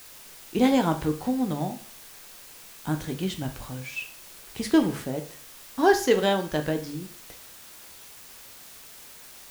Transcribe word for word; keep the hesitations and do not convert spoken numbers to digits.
Il a l'air un peu con, non? Intriguée, je m'approche. Qu'est-ce que vous faites? Oh, c'est vrai, on ne t'a pas dit.